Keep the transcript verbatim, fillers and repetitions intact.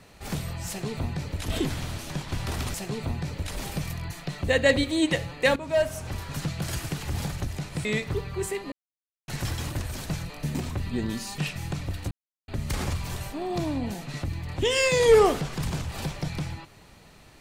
Saliva. Saliva. Dada vivide, t'es un beau gosse. Et coucou, c'est moi. Yanis. Oh.